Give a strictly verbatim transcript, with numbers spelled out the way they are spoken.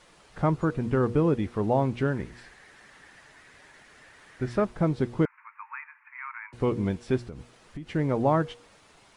comfort and durability for long journeys. The S U V comes equipped with the latest Toyota infotainment system, featuring a large